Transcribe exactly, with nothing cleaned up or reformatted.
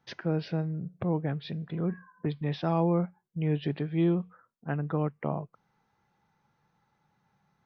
Discussion programs include Business Hour, News with a View, and Got Talk.